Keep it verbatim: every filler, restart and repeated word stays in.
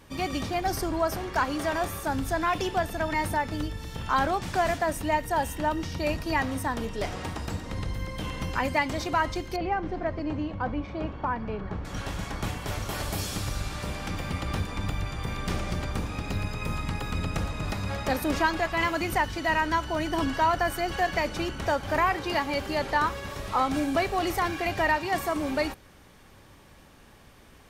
दिशेने सुरू असून काही जण सनसनाटी पसरवण्यासाठी आरोप करत असल्याचं असलम शेख यांनी सांगितलंय आणि त्यांच्याशी बातचीत केली आमचे प्रतिनिधी अभिषेक पांडेने। तर सुशांत प्रकरणामधील साक्षीदारांना कोणी धमकावत असेल तर त्याची तक्रार जी आहे ती आता मुंबई पोलिसांकडे करावी असं मुंबई